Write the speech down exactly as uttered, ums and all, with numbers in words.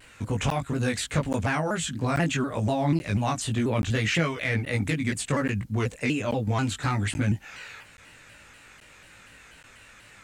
We'll talk for the next couple of hours. Glad you're along and lots to do on today's show. And, and good to get started with A L one's Congressman